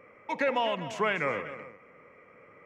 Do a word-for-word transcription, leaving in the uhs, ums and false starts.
Pokemon Trainer.